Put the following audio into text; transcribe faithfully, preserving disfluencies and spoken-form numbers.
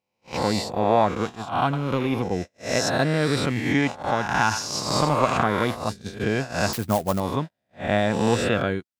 choice of water is unbelievable. Uh, and there were some huge podcasts, some of which my wife listens to. This is not one of them. Uh, mostly about